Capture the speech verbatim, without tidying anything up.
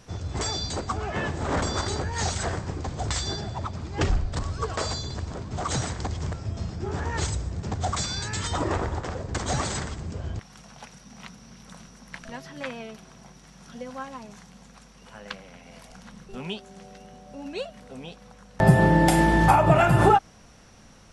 แล้วทะเลเขาเรียกว่าอะไรทะเลอุมิอุมิอุมิ